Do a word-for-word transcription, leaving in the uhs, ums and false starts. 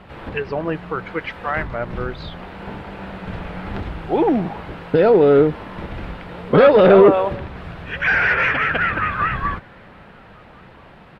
is only for Twitch Prime members. Ooh! Hello! Hello! Hello.